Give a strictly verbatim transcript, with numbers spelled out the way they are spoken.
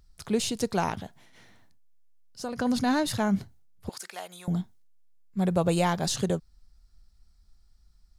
het klusje te klaren. Zal ik anders naar huis gaan? Vroeg de kleine jongen. Maar de Baba Yaga schudde